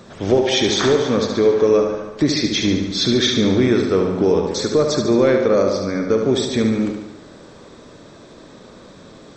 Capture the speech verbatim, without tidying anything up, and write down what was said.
В общей сложности около тысячи с лишним выездов в год. Ситуации бывают разные. Допустим,